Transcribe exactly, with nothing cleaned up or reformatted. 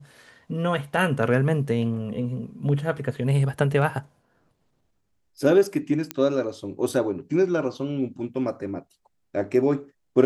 no es tanta realmente, en, en muchas aplicaciones es bastante baja. Sabes que tienes toda la razón. O sea, bueno, tienes la razón en un punto matemático. ¿A qué voy? Por